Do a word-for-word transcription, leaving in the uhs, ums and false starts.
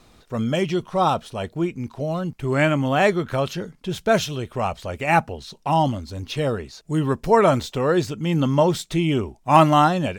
From major crops like wheat and corn to animal agriculture to specialty crops like apples, almonds, and cherries. We report on stories that mean the most to you. Online at